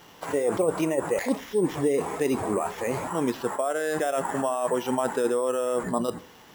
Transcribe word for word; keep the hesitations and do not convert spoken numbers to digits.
de trotinete cât sunt de periculoase. Nu mi se pare. Chiar acum o jumătate de oră m-am dat